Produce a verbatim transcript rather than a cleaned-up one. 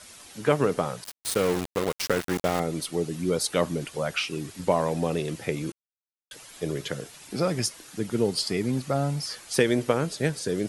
government bonds. So what treasury bonds where the U S government will actually borrow money and pay you in return. Is that like a, the good old savings bonds? Savings bonds, yeah, savings